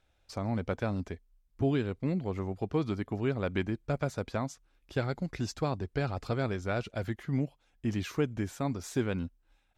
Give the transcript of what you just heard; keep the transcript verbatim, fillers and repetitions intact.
concernant les paternités. Pour y répondre, je vous propose de découvrir la B D Papa Sapiens, qui raconte l'histoire des pères à travers les âges avec humour et les chouettes dessins de Sévanie.